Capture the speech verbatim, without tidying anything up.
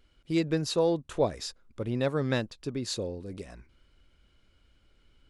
He had been sold twice, but he never meant to be sold again.